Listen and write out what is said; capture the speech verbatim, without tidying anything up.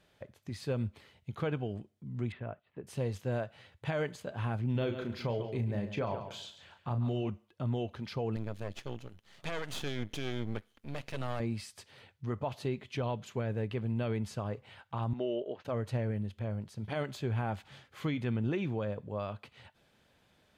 This um, incredible research that says that parents that have no control in their jobs are more are more controlling of their children. Parents who do me- mechanized, robotic jobs where they're given no insight are more authoritarian as parents. And parents who have freedom and leeway at work